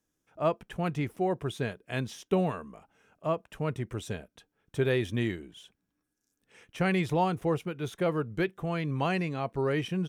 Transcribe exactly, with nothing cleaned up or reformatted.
up twenty-four percent, and Storm, up twenty percent. Today's news. Chinese law enforcement discovered Bitcoin mining operations